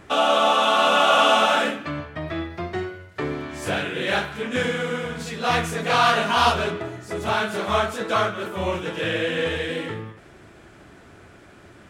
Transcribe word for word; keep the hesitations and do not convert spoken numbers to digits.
Saturday afternoon, she likes a garden hobbit. Sometimes her heart's a dart before the day.